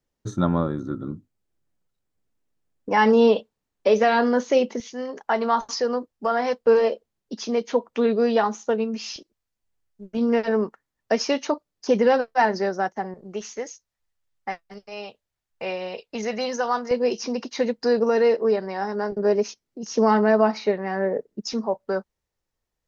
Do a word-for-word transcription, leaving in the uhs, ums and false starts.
Sinema izledim. Yani Ejderhanı Nasıl Eğitirsin'in animasyonu bana hep böyle içine çok duyguyu yansıtabilmiş. Bilmiyorum. Aşırı çok kedime benziyor zaten dişsiz. Hani e, izlediğim zaman direkt böyle içimdeki çocuk duyguları uyanıyor. Hemen böyle ş- içim ağrımaya başlıyorum yani böyle içim hopluyor.